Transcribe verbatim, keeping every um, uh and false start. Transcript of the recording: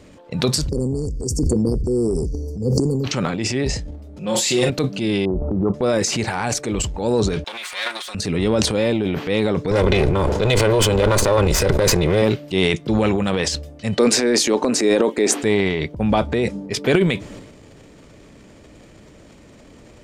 Entonces para mí este combate no tiene mucho análisis. No siento que yo pueda decir, ah, es que los codos de Tony Ferguson, si lo lleva al suelo y le pega, lo puede abrir. No, Tony Ferguson ya no estaba ni cerca de ese nivel que tuvo alguna vez. Entonces yo considero que este combate, espero y me